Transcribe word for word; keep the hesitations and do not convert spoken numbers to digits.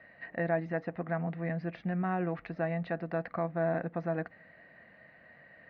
realizacja programu Dwujęzyczny Maluch czy zajęcia dodatkowe pozalekcyjne.